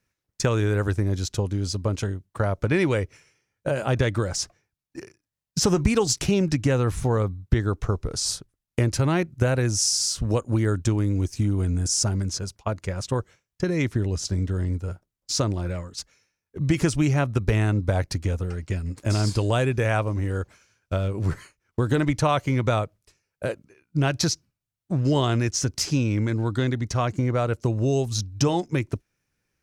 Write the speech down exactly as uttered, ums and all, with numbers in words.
tell you that everything I just told you is a bunch of crap. But anyway, uh, I digress. So the Beatles came together for a bigger purpose. And tonight, that is what we are doing with you in this Simon Says podcast, or today if you're listening during the sunlight hours, because we have the band back together again. And I'm delighted to have them here. Uh, we're we're going to be talking about uh, not just one, it's a team. And we're going to be talking about if the Wolves don't make the